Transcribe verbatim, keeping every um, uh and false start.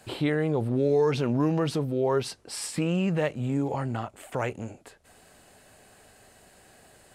hearing of wars and rumors of wars, see that you are not frightened.